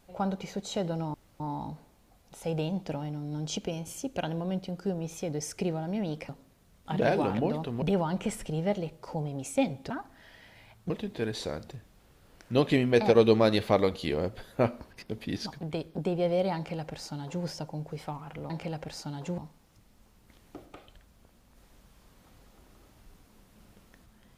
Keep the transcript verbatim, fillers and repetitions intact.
Quando ti succedono sei dentro e non, non ci pensi, però nel momento in cui io mi siedo e scrivo alla mia amica al Bello, riguardo, molto, molto. devo anche scriverle come mi sento. Molto interessante. Non che mi metterò eh, domani a farlo anch'io, eh, però capisco. No, de- devi avere anche la persona giusta con cui farlo, anche la persona giusta.